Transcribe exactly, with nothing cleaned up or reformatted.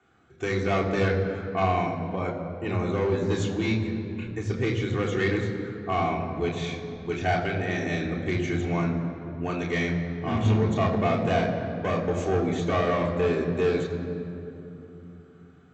things out there. Um, but you know, as always, this week it's the Patriots versus Raiders, um, which which happened, and, and the Patriots won won the game. Um, so we'll talk about that. But before we start off, there, there's